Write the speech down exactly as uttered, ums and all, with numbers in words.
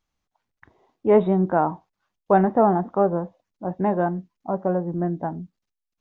Hi ha gent que, quan no saben les coses, les neguen o se les inventen.